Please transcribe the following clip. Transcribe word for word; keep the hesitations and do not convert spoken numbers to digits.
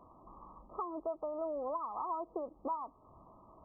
ใครจะไปรู้ล่ะว่าเขาคิดแบบ